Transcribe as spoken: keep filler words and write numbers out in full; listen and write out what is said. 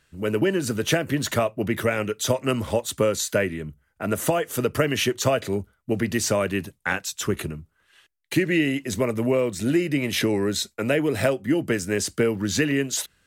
when the winners of the Champions Cup will be crowned at Tottenham Hotspur Stadium, and the fight for the Premiership title will be decided at Twickenham. Q B E is one of the world's leading insurers, and they will help your business build resilience